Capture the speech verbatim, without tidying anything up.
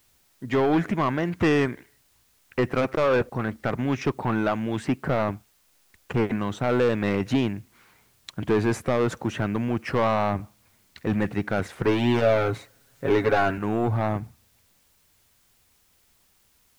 Yo últimamente he tratado de conectar mucho con la música que no sale de Medellín. Entonces he estado escuchando mucho a el Métricas Frías, el Granuja.